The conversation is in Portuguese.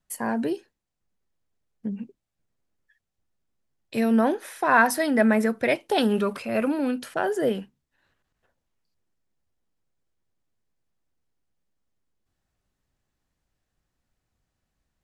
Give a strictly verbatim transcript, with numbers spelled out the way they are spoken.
sabe? Uhum. Eu não faço ainda, mas eu pretendo, eu quero muito fazer.